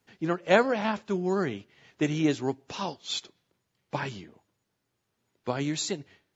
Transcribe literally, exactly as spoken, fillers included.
You don't ever have to worry that he is repulsed by you, by your sin.